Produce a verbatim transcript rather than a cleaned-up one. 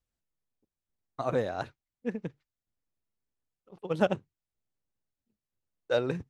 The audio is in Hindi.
अबे यार। बोला। चल।